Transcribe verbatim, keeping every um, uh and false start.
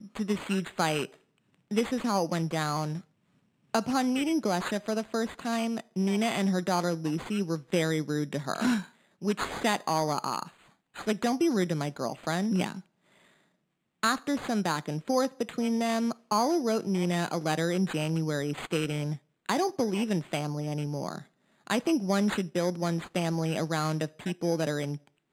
to this huge fight. This is how it went down. Upon meeting Glesha for the first time, Nina and her daughter Lucy were very rude to her, which set Alla off. She's like, don't be rude to my girlfriend. Yeah. After some back and forth between them, Alla wrote Nina a letter in January stating, I don't believe in family anymore. I think one should build one's family around of people that are in